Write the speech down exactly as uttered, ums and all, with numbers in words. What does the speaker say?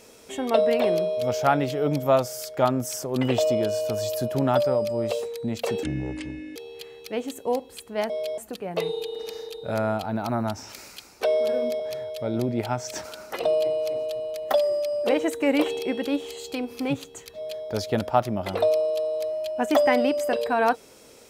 schon mal bringen? Wahrscheinlich irgendwas ganz Unwichtiges, das ich zu tun hatte, obwohl ich nichts zu tun hatte. Welches Obst wärst du gerne? Äh, eine Ananas. Warum? Weil Lou die hasst. Welches Gerücht über dich stimmt nicht? Dass ich gerne Party mache. Was ist dein liebster Charakter?